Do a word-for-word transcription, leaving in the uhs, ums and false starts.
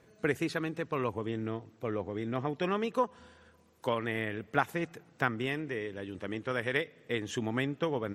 precisamente por los gobiernos, por los gobiernos autonómicos, con el placet también del Ayuntamiento de Jerez, en su momento gobernado